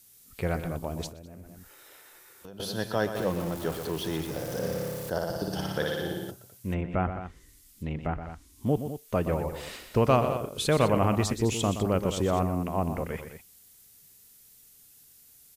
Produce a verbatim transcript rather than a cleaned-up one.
kerättävä vain enemmän. Ne kaikki ongelmat johtuu siitä, että käytetään Facebookia. Niinpä, niinpä. Mutta joo. Tuota, seuraavanahan Disney Plussaan tulee tosiaan Andori.